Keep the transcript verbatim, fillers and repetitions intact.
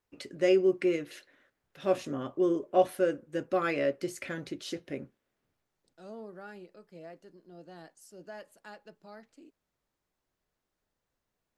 they will give, Poshmark will offer the buyer discounted shipping. Oh, right. Okay, I didn't know that. So that's at the party?